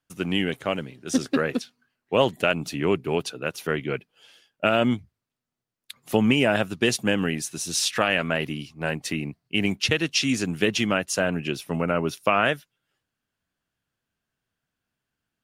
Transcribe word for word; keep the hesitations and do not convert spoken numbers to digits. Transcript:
is the new economy. This is great. Well done to your daughter. That's very good. Um, for me, I have the best memories. This is Straya Matey, nineteen, eating cheddar cheese and Vegemite sandwiches from when I was five